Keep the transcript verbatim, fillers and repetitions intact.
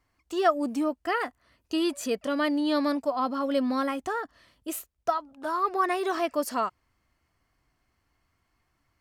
वित्तीय उद्योगका केही क्षेत्रमा नियमनको अभावले मलाई त स्तब्ध बनाइरहेको छ।